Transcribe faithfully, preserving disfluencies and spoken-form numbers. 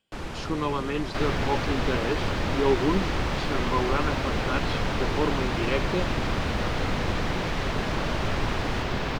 Són elements de poc interès i alguns se'n veuran afectats de forma indirecta.